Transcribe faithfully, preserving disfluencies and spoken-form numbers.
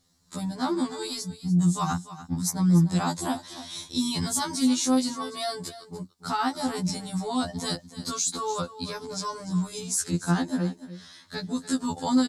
по именам, но у него есть два в основном оператора. И на самом деле еще один момент камеры для него, это то, что я бы назвала вуэристской камерой, как будто бы он